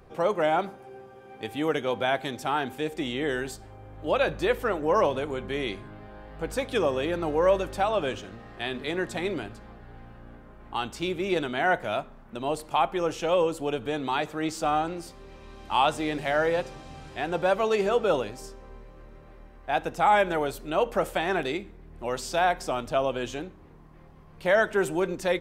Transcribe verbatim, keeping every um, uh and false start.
Program, if you were to go back in time fifty years, what a different world it would be, particularly in the world of television and entertainment. On T V in America, the most popular shows would have been My Three Sons, Ozzie and Harriet, and the Beverly Hillbillies. At the time, there was no profanity or sex on television. Characters wouldn't take